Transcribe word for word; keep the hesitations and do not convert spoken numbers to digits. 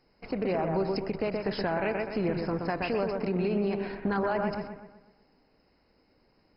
В октябре госсекретарь США Рекс Тиллерсон сообщил о стремлении наладить